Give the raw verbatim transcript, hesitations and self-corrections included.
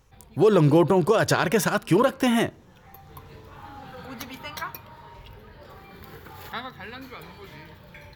وہ لنگوٹوں کو اچار کے ساتھ کیوں رکھتے ہیں؟